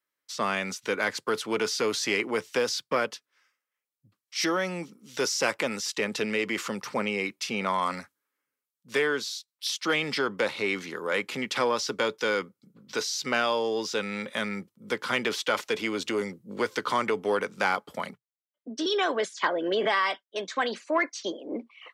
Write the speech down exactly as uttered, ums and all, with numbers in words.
signs that experts would associate with this, but during the second stint, and maybe from twenty eighteen on, there's stranger behavior, right? Can you tell us about the the smells and and the kind of stuff that he was doing with the condo board at that point? Dino was telling me that in twenty fourteen,